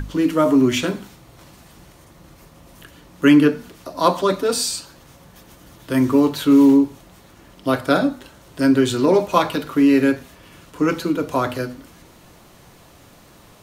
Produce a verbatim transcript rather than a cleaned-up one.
complete revolution. Bring it up like this, then go through like that. Then there's a little pocket created, put it through the pocket,